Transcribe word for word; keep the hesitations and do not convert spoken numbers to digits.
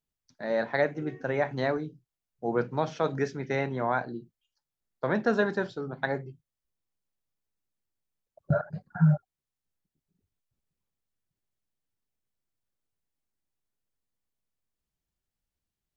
آه، الحاجات دي بتريحني أوي وبتنشط جسمي تاني وعقلي. طب أنت إزاي بتفصل من الحاجات دي؟